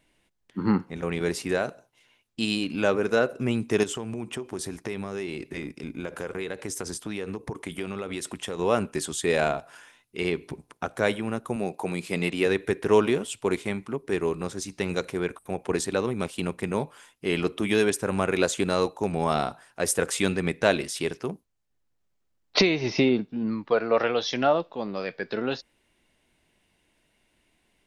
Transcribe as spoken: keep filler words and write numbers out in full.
Ujú. en la universidad. Y la verdad me interesó mucho pues el tema de, de el- la carrera que estás estudiando porque yo no la había escuchado antes. O sea, eh, p- acá hay una como, como ingeniería de petróleos, por ejemplo, pero no sé si tenga que ver como por ese lado, me imagino que no. Eh, lo tuyo debe estar más relacionado como a, a extracción de metales, ¿cierto? Sí, sí, sí, mm, pues lo relacionado con lo de petróleo